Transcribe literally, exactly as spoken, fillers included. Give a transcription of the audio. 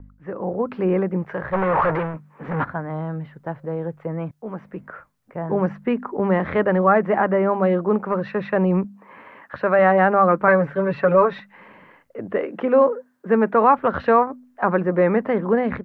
זה הורות לילד עם צרכים מיוחדים. זה מחנה משותף די רציני. הוא מספיק. כן. הוא מספיק, הוא מאחד. אני רואה את זה עד היום, הארגון כבר שש שנים. עכשיו היה ינואר אלפיים עשרים ושלוש. כאילו, זה מטורף לחשוב, אבל זה באמת הארגון היחיד